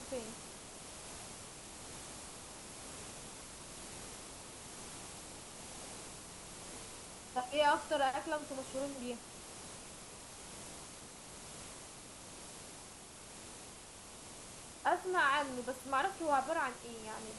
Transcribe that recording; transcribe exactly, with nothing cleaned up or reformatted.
Sí. طب ايه اكتر اكلة انتوا مشهورين بيها؟ اسمع عنه بس معرفش هو عبارة عن ايه يعني.